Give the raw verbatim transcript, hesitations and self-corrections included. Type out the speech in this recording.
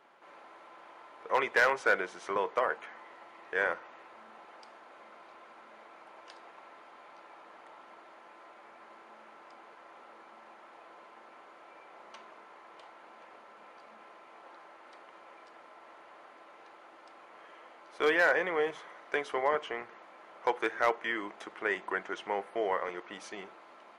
The only downside is it's a little dark. Yeah. So yeah, anyways, thanks for watching. Hope to help you to play Gran Turismo four on your P C.